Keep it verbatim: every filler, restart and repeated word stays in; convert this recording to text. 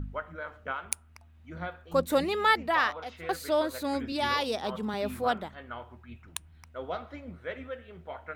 Kotoni mada eto so nson bia ye adwumayefo da. Now one thing very very important